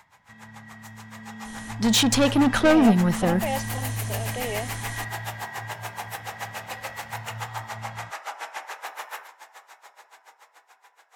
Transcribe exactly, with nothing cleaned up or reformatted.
Did she take any clothing with her?